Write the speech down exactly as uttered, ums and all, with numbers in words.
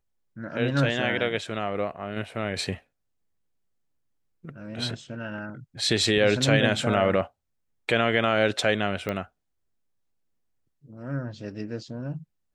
No, a mí Air no me China creo que suena. es una bro. A mí me suena que sí. A mí no Sí, me suena nada. sí, sí, Me Air suena China es una inventada. bro. Que no, que no, Air China me suena. Bueno, si a ti te suena.